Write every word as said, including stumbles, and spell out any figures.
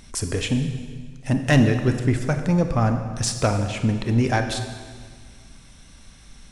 exhibition and ended with reflecting upon astonishment in the abstract.